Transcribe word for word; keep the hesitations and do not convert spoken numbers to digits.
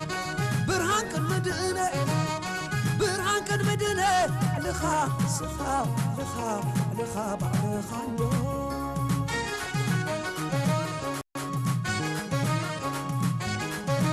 برهان كالمدينة برهان كالمدينة لخا سخا لخا لخا بعد خالو